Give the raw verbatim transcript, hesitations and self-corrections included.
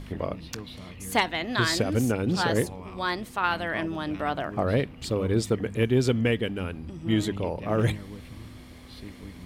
About seven nuns. Seven nuns, plus right? one father and one brother. All right, so it is the it is a mega nun mm-hmm. musical. All right.